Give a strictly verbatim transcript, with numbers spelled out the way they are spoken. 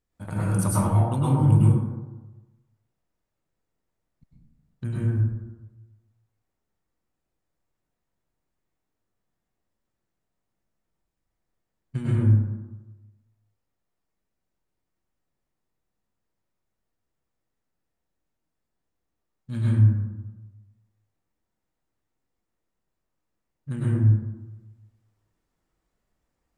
À, dọc dọc học đúng không? Đúng không? Ừ. Ừ. Ừ. Ừ. Ừ.